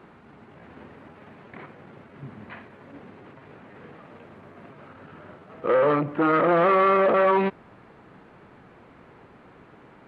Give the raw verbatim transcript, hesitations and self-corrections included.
أتى